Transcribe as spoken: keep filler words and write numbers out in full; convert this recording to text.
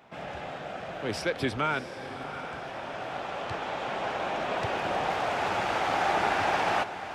Well, he slipped his man.